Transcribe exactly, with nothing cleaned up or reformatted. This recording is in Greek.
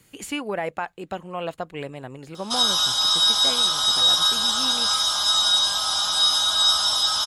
Σίγουρα υπά, υπάρχουν όλα αυτά που λέμε, να μείνεις λίγο μόνος, να σκεφτείς τι θέλει, να καταλάβεις τι έχει γίνει.